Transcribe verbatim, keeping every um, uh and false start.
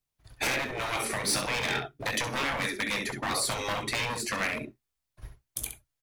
Added note from Selena that to run with began to cross some mountainous terrain.